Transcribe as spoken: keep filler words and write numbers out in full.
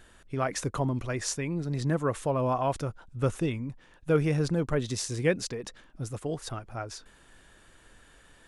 He likes the commonplace things, and is never a follower after the thing, though he has no prejudices against it, as the fourth type has.